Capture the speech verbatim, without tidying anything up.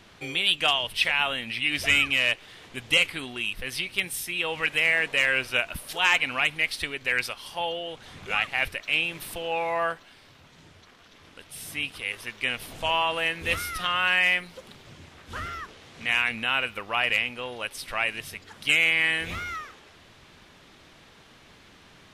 mini golf challenge using uh, the Deku Leaf. As you can see over there, there's a flag, and right next to it there's a hole that I have to aim for. Let's see, okay, is it gonna fall in this time? Now I'm not at the right angle. Let's try this again.